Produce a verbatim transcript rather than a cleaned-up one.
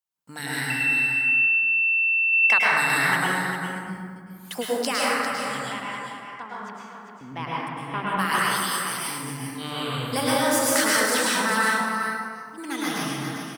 มากับมันทุกอย่างแบบตอนบ่ายและเริ่ม